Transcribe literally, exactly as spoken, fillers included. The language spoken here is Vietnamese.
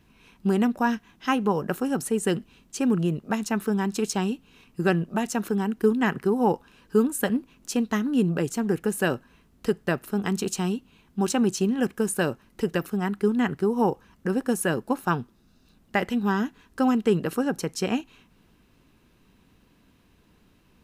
mười năm qua, hai bộ đã phối hợp xây dựng trên một nghìn ba trăm phương án chữa cháy, gần ba trăm phương án cứu nạn cứu hộ, hướng dẫn trên tám nghìn bảy trăm lượt cơ sở thực tập phương án chữa cháy, một trăm mười chín lượt cơ sở thực tập phương án cứu nạn cứu hộ đối với cơ sở quốc phòng. Tại Thanh Hóa, Công an tỉnh đã phối hợp chặt chẽ